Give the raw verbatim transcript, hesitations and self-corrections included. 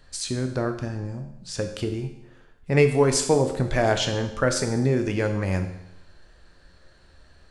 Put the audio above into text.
"Monsieur d'Artagnan," said Kitty, in a voice full of compassion, and pressing anew the young man.